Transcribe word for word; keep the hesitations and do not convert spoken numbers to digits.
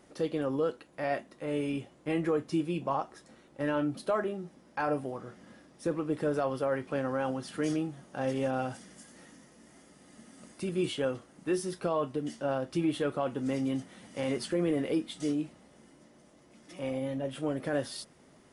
taking a look at a Android T V box, and I'm starting out of order simply because I was already playing around with streaming a uh, T V show. This is called a uh, T V show called Dominion, and it's streaming in H D, and I just wanted to kind of